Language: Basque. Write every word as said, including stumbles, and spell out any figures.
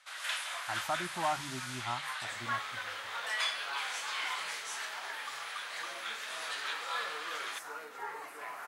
alfabetoari begira ordenatu.